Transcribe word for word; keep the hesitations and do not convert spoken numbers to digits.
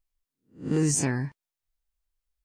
loser.